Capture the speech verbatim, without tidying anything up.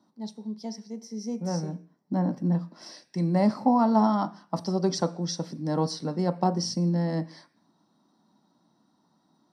Μιας που έχουμε πιάσει αυτή τη συζήτηση. Ναι, ναι, ναι, την έχω. Την έχω, αλλά αυτό δεν το έχεις ακούσει αυτή την ερώτηση. Δηλαδή η απάντηση είναι